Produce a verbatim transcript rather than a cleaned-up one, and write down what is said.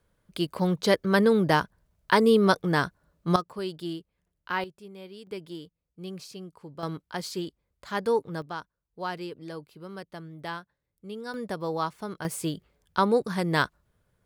ꯒꯤ ꯈꯣꯡꯆꯠ ꯃꯅꯨꯡꯗ ꯑꯅꯤꯃꯛꯅ ꯃꯈꯣꯏꯒꯤ ꯑꯥꯏꯇꯤꯅꯦꯔꯤꯗꯒꯤ ꯅꯤꯡꯁꯤꯡ ꯈꯨꯕꯝ ꯑꯁꯤ ꯊꯥꯗꯣꯛꯅꯕ ꯋꯥꯔꯦꯞ ꯂꯧꯈꯤꯕ ꯃꯇꯝꯗ ꯅꯤꯉꯝꯗꯕ ꯋꯥꯐꯝ ꯑꯁꯤ ꯑꯃꯨꯛ ꯍꯟꯅ